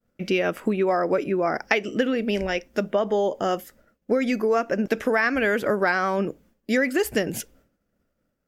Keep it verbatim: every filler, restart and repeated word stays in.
idea of who you are, what you are. I literally mean like the bubble of where you grew up and the parameters around your existence.